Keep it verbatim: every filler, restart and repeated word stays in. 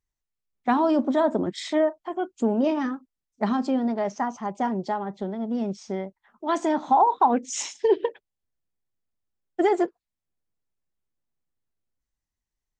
然后又不知道怎么吃，他说煮面啊，然后就用那个沙茶酱，你知道吗？煮那个面吃，哇塞，好好吃！我就觉